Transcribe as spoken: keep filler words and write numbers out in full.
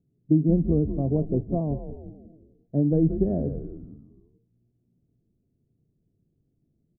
be influenced by what they saw. And they said,